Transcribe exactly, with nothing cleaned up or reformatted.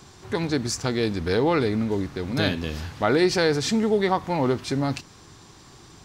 경제 비슷하게 이제 매월 내는 거기 때문에 네네. 말레이시아에서 신규 고객 확보는 어렵지만